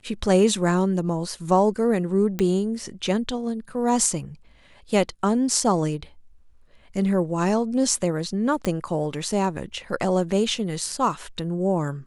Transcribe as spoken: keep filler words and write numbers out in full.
She plays round the most vulgar and rude beings, gentle and caressing, yet unsullied. In her wildness there is nothing cold or savage. Her elevation is soft and warm.